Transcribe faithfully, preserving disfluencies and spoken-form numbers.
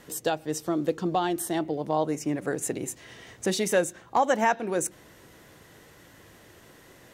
Stuff is from the combined sample of all these universities. So she says, all that happened was